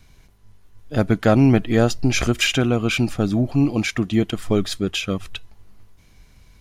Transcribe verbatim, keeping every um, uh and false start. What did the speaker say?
Er begann mit ersten schriftstellerischen Versuchen und studierte Volkswirtschaft.